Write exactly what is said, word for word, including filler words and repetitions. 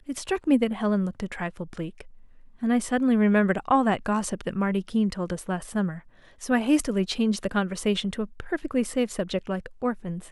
It struck me that Helen looked a trifle bleak, and I suddenly remembered all that gossip that Marty Keene told us last summer, so I hastily changed the conversation to a perfectly safe subject like orphans.